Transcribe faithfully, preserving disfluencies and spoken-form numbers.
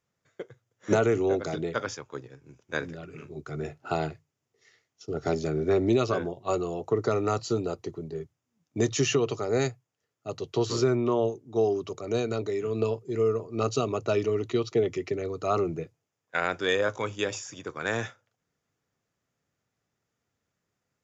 慣れるもんかね。高橋の声には慣れてる。慣れるもんかね。はい。そんな感じなんでね、皆さんも、はい、あのこれから夏になっていくんで、熱中症とかね、あと突然の豪雨とかね、なんかいろんないろいろ夏はまたいろいろ気をつけなきゃいけないことあるんで。あとエアコン冷やしすぎとかね。